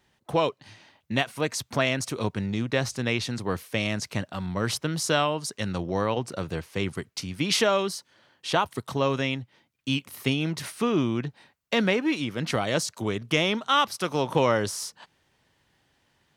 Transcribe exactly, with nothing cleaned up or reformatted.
Quote, Netflix plans to open new destinations where fans can immerse themselves in the worlds of their favorite T V shows, shop for clothing, eat themed food, and maybe even try a Squid Game obstacle course.